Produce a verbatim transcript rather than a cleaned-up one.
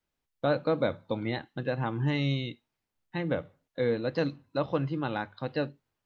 ก็ก็แบบตรงเนี้ยมันจะทำให้ให้แบบเออแล้วจะแล้วคนที่มารักเขาจะ